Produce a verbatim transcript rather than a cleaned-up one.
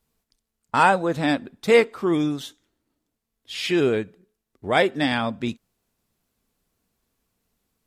I would have, Ted Cruz should right now be